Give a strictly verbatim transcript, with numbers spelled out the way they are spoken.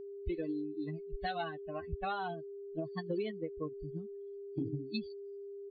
pero la, estaba, estaba, estaba trabajando bien deportes, ¿no? Y, y